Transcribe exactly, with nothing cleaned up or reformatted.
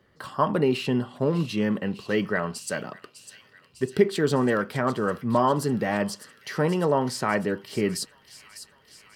combination home gym and playground setup. The pictures on their account are of moms and dads training alongside their kids.